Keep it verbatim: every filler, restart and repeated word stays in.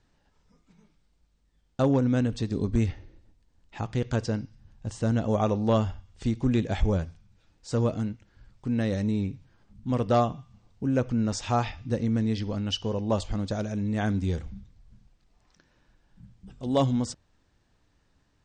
أول ما نبتدئ به حقيقة الثناء على الله في كل الأحوال، سواء كنا يعني مرضى ولا كنا صحاح، دائما يجب أن نشكر الله سبحانه وتعالى على النعم دياله. اللهم